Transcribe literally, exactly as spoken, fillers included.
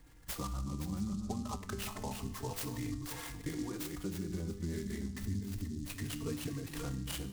verhandlungen unabgesprochen vorflogen. Der U S-Präsident will in Gespräche mit Grenzen